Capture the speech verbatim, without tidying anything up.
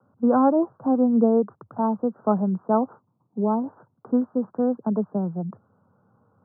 The artist had engaged passage for himself, wife, two sisters, and a servant.